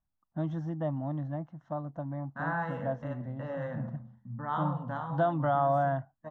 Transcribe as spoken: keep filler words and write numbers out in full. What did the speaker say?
Anjos e Demônios, né? Que fala também um pouco Ah, sobre as é, é, igrejas. é Com Brown, Down, Dan alguma coisa Brown, assim. é.